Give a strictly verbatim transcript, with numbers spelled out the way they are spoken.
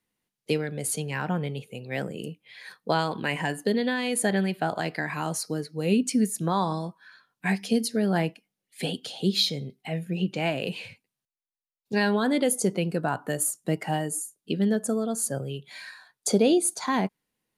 they were missing out on anything really. While my husband and I suddenly felt like our house was way too small, our kids were like vacation every day. And I wanted us to think about this because even though it's a little silly, today's tech